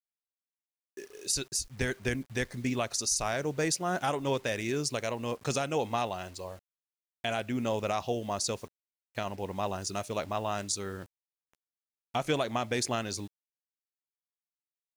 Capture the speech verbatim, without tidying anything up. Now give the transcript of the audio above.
so there, there, there can be like a societal baseline. I don't know what that is. Like, I don't know, because I know what my lines are. And I do know that I hold myself accountable to my lines. And I feel like my lines are, I feel like my baseline is